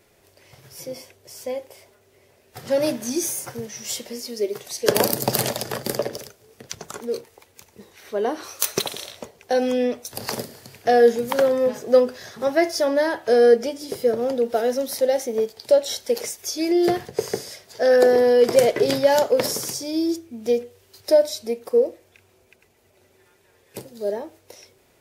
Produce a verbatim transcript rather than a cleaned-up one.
six, sept. J'en ai dix. Je sais pas si vous allez tous les voir. Donc, voilà. Euh, euh, je vais vous en montrer. Donc, en fait, il y en a euh, des différents. Donc, par exemple, ceux-là, c'est des touch textiles. Euh, y a, et il y a aussi des touch déco. Voilà.